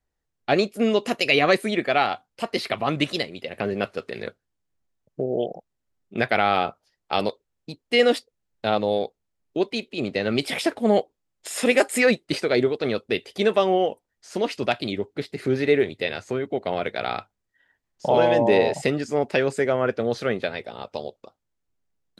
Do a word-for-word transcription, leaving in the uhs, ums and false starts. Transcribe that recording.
アニツンの盾がやばいすぎるから、盾しかバンできないみたいな感じになっちゃってんのよ。おだから、あの、一定のし、あの、オーティーピー みたいなめちゃくちゃこの、それが強いって人がいることによって敵の番をその人だけにロックして封じれるみたいな、そういう効果もあるから、そういう面で戦術の多様性が生まれて面白いんじゃないかなと思った。